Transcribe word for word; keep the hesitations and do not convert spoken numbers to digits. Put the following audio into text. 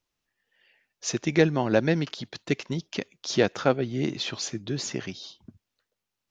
C'est également la même équipe technique qui a travaillé sur ces deux séries.